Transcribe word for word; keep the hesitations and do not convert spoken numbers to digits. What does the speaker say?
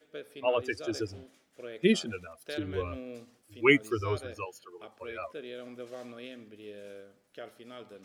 Politics just isn't patient enough to uh, wait for those results to really play out.